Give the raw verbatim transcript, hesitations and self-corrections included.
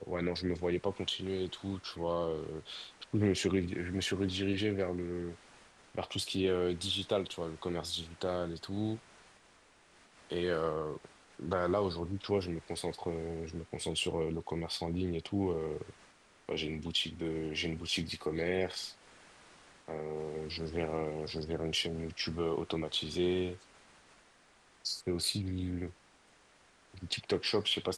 Ouais, non, je me voyais pas continuer et tout, tu vois. euh, du coup, je me suis, re- je me suis redirigé vers le, vers tout ce qui est euh, digital, tu vois, le commerce digital et tout. Et euh, bah, là, aujourd'hui, tu vois, je me concentre, euh, je me concentre sur euh, le commerce en ligne et tout. euh, bah, j'ai une boutique de, j'ai une boutique d'e-commerce. euh, je gère, euh, je gère une chaîne YouTube euh, automatisée. C'est aussi du, du TikTok Shop, je sais pas